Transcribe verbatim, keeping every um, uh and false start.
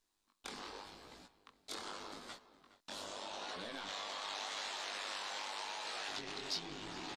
Buena.